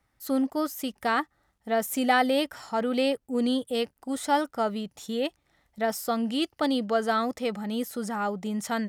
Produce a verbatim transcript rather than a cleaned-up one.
सुनको सिक्का र शिलालेखहरूले उनी एक कुशल कवि थिए र सङ्गीत पनि बजाउँथे भनी सुझाउ दिन्छन्।